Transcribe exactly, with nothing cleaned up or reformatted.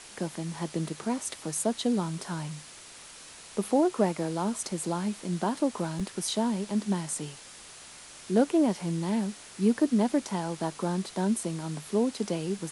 Guthrum had been depressed for such a long time. Before Gregor lost his life in battle, Grant was shy and mousy. Looking at him now, you could never tell that Grant dancing on the floor today was